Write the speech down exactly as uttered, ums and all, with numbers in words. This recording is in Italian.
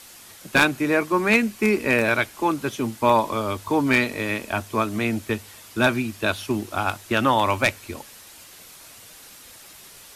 Tanti gli argomenti, eh, raccontaci un po' eh, come è attualmente la vita su a Pianoro Vecchio.